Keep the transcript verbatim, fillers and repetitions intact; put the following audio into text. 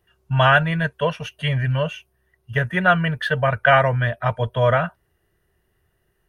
Μα αν είναι τόσος κίνδυνος, γιατί να μην ξεμπαρκάρωμε από τώρα;